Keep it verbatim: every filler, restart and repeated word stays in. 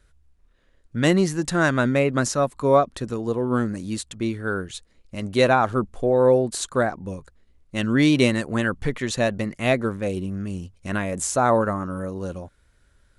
Many's the time I made myself go up to the little room that used to be hers and get out her poor old scrapbook and read in it when her pictures had been aggravating me and I had soured on her a little.